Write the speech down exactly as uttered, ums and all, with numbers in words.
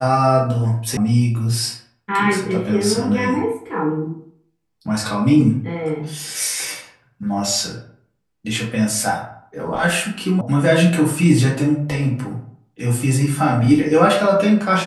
amigos? O que que Ai, você tá prefiro um pensando lugar aí? mais calmo. Mais calminho? É. Nossa, deixa eu pensar. Eu acho que uma uma viagem que eu fiz já tem um tempo, eu fiz em família. Eu acho que ela até encaixa